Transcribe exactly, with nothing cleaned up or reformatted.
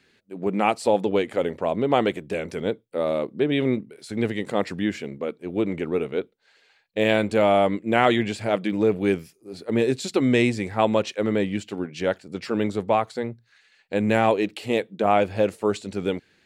It would not solve the weight cutting problem. It might make a dent in it, uh, maybe even significant contribution, but it wouldn't get rid of it. And um, now you just have to live with, I mean, it's just amazing how much M M A used to reject the trimmings of boxing. And now it can't dive headfirst into them.